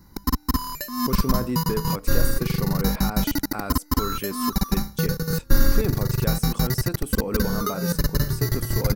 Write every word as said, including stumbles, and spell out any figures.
خوش اومدید به پادکست شماره هشت از پروژه سوخت جت. توی این پادکست میخوایم سه تا سوال با هم بررسی کنیم. سه تا سوال